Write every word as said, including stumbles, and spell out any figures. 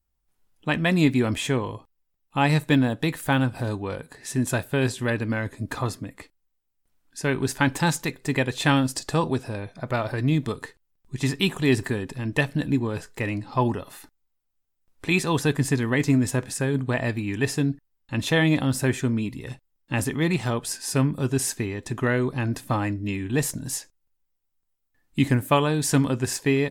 Like many of you, I'm sure, I have been a big fan of her work since I first read American Cosmic. So it was fantastic to get a chance to talk with her about her new book, which is equally as good and definitely worth getting hold of. Please also consider rating this episode wherever you listen and sharing it on social media, as it really helps Some Other Sphere to grow and find new listeners. You can follow Some Other Sphere